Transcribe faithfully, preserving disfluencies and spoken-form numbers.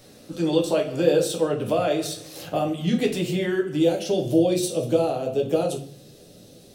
something that looks like this, or a device, um, you get to hear the actual voice of God, that God's